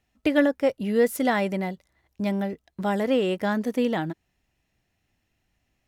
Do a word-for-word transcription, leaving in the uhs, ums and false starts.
കുട്ടികളൊക്കെ യു.എസ്സിൽ ആയതിനാൽ ഞങ്ങൾ വളരെ ഏകാന്തതയിലാണ്.